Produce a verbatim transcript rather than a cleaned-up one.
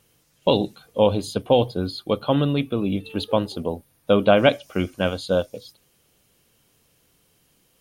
Fulk or his supporters were commonly believed responsible, though direct proof never surfaced.